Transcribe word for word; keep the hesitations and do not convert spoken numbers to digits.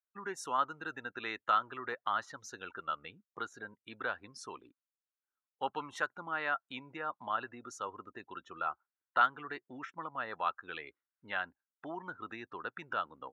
നിങ്ങളുടെ സ്വാതന്ത്ര്യദിനത്തിലെ താങ്കളുടെ ആശംസകൾക്ക് നന്ദി. പ്രസിഡന്റ് ഇബ്രാഹിം സോലി. ഒപ്പം ശക്തമായ ഇന്ത്യ മാലദ്വീപ് സൗഹൃദത്തെക്കുറിച്ചുള്ള താങ്കളുടെ ഊഷ്മളമായ വാക്കുകളെ ഞാൻ പൂർണ്ണ ഹൃദയത്തോടെ പിന്താങ്ങുന്നു.